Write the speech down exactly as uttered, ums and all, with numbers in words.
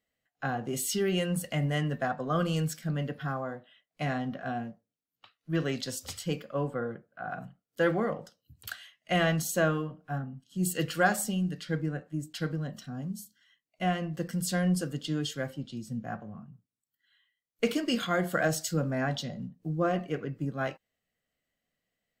uh, the Assyrians and then the Babylonians come into power and uh, really just take over uh, their world. And so um, he's addressing the turbulent, these turbulent times and the concerns of the Jewish refugees in Babylon. It can be hard for us to imagine what it would be like